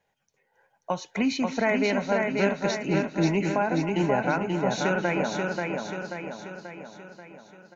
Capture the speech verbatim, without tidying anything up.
As plysjefrijwilliger wurkest yn unifoarm yn de rang fan surveillant.